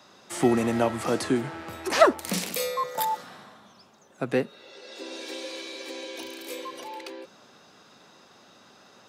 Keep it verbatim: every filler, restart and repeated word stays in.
Falling in love with her too. A bit.